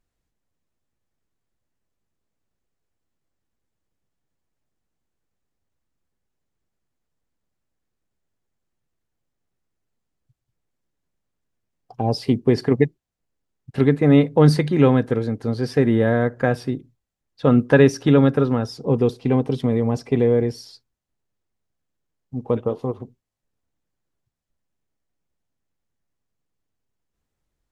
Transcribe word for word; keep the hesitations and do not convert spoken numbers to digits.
Ah, sí, pues creo que, creo que tiene once kilómetros, entonces sería casi, son tres kilómetros más o dos kilómetros y medio más que el Everest en cuanto a... for-